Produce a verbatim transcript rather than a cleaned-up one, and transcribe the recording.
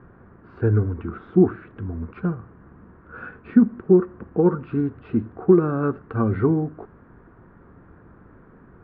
Se não de sufit moncea, și porp orgi ci culad ta joc